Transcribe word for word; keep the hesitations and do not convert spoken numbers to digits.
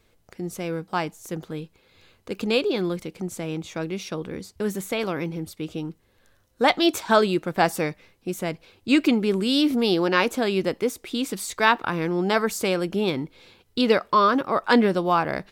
Conseil replied simply. The Canadian looked at Conseil and shrugged his shoulders. It was the sailor in him speaking. "Let me tell you, Professor," he said, "you can believe me when I tell you that this piece of scrap iron will never sail again, either on or under the water.